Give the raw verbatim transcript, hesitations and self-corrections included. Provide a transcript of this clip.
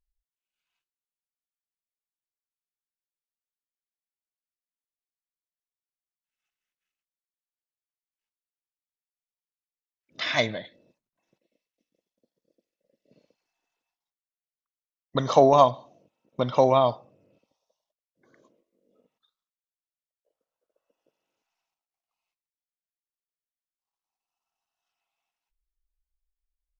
Hay vậy. Minh Khu không? Minh Khu không?